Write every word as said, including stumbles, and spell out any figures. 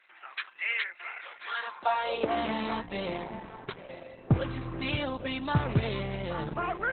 What if I ain't happy? Would you still be my real?